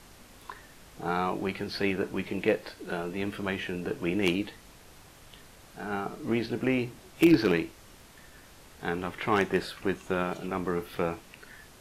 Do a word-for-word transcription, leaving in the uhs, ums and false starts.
uh, we can see that we can get uh, the information that we need uh, reasonably easily. And I've tried this with uh, a number of uh,